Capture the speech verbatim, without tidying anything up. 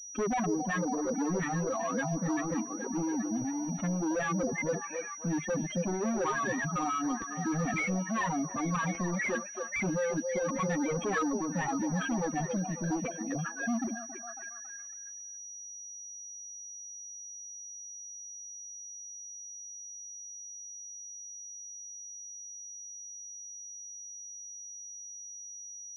就像我们家里的有男友，然后在南港有的那种蒸鱼啊，或者是你说的是肉啊，然后有点生菜、黄瓜、西红柿，其实就我感觉这样的就在人生活在幸福中的感觉。